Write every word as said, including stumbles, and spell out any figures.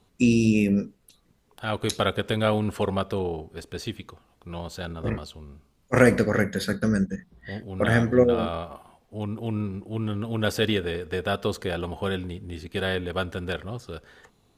Y Ah, ok, para que tenga un formato específico, no sea nada más un, correcto, correcto, exactamente. un- Por una, ejemplo, una, un- un- un- una serie de, de datos que a lo mejor él ni, ni siquiera él le va a entender, ¿no? O sea,